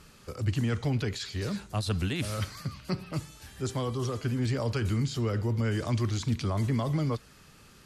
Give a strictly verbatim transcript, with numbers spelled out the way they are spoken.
'n bietjie meer konteks gee. Asseblief. Uh, dis maar wat ons akademici altyd doen, so ek hoop my antwoord is nie te lank nie, maak my maar